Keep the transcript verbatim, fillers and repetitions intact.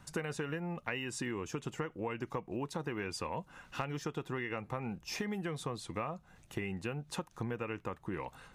스탠에서 열린 아이에스유 쇼트트랙 월드컵 오 차 대회에서 한국 쇼트트랙의 간판 최민정 선수가 개인전 첫 금메달을 땄고요.